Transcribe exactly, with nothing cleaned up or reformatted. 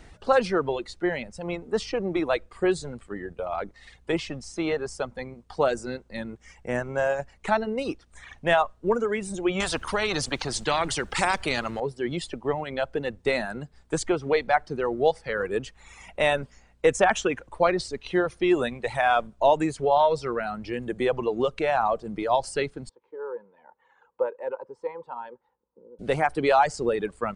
pleasurable experience. I mean, this shouldn't be like prison for your dog. They should see it as something pleasant and, and uh, kind of neat. Now, one of the reasons we use a crate is because dogs are pack animals. They're used to growing up in a den. This goes way back to their wolf heritage. And it's actually quite a secure feeling to have all these walls around you and to be able to look out and be all safe and secure in there. But at, at the same time, they have to be isolated from